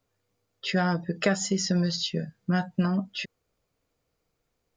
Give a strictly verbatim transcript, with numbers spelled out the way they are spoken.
Tu as un peu cassé ce monsieur, maintenant tu...